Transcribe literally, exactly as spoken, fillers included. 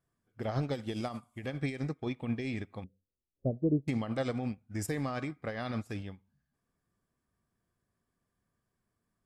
கிரகங்கள் எல்லாம் இடம்பெயர்ந்து போய்கொண்டே இருக்கும். சப்தரிஷி மண்டலமும் திசை மாறி பிரயாணம் செய்யும்.